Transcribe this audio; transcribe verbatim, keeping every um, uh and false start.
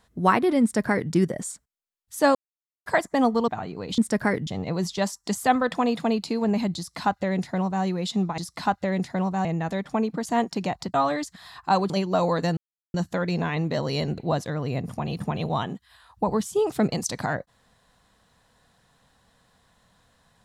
Why did Instacart do this? So Instacart's been a little valuation. Instacart, it was just December twenty twenty-two when they had just cut their internal valuation by just cut their internal value another twenty percent to get to dollars, uh, which is lower than the thirty-nine billion dollars was early in twenty twenty-one. What we're seeing from Instacart